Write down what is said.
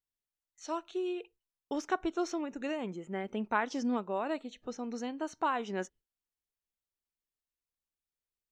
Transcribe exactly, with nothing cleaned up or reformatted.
Só que os capítulos são muito grandes, né? Tem partes no agora que, tipo, são duzentas páginas.